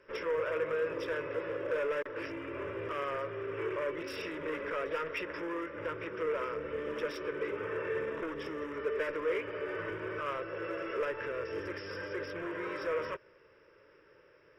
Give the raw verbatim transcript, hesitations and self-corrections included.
elements and uh, like uh, uh, which make uh, young people young people uh, just make go to the bad way, uh, like uh, six six movies or something.